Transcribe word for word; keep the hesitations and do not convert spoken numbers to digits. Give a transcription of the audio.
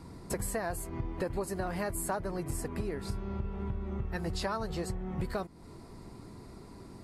Success that was in our heads suddenly disappears, and the challenges become